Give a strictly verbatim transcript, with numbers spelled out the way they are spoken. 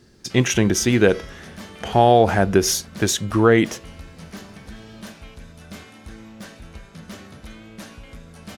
It's interesting to see that Paul had this this great